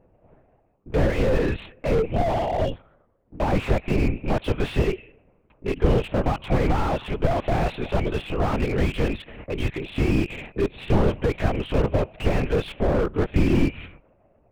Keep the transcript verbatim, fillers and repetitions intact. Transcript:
There is a wall bisecting much of the city. It goes for about twenty miles through Belfast and some of the surrounding regions, and you can see it sort of becomes sort of a canvas for graffiti